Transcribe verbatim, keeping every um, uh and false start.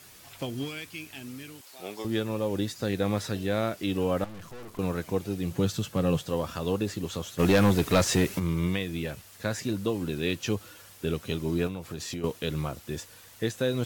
Un gobierno laborista irá más allá y lo hará mejor con los recortes de impuestos para los trabajadores y los australianos de clase media, casi el doble de hecho de lo que el gobierno ofreció el martes. Esta es nuestra